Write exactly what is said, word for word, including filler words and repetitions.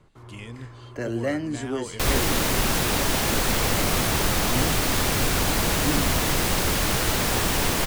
The lens was hit.